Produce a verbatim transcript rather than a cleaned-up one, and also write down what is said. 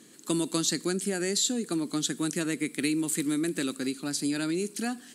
Como consecuencia de eso y como consecuencia de que creímos firmemente lo que dijo la señora ministra,